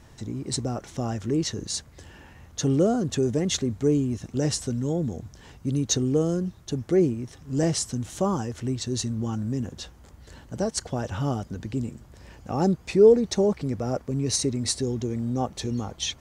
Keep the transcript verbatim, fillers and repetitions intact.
is about five litres. To learn to eventually breathe less than normal, you need to learn to breathe less than five litres in one minute. Now that's quite hard in the beginning. Now I'm purely talking about when you're sitting still doing not too much.